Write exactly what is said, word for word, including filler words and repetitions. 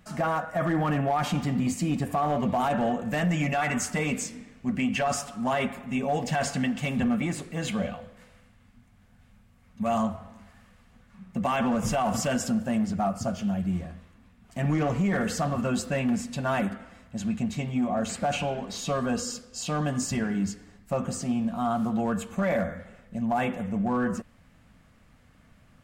got everyone in Washington, D C to follow the Bible, then the United States would be just like the Old Testament kingdom of Israel. Well, the Bible itself says some things about such an idea. And we'll hear some of those things tonight as we continue our special service sermon series focusing on the Lord's Prayer in light of the words